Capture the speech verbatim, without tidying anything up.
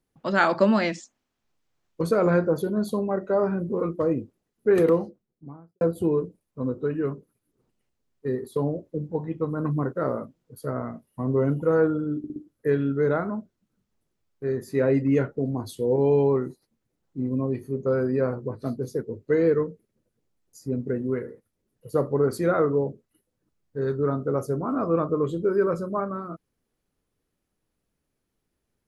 O sea, ¿o cómo es? O sea, las estaciones son marcadas en todo el país, pero más hacia el sur, donde estoy yo, eh, son un poquito menos marcadas. O sea, cuando entra el, el verano, eh, sí hay días con más sol y uno disfruta de días bastante secos, pero siempre llueve. O sea, por decir algo, eh, durante la semana, durante los siete días de la semana,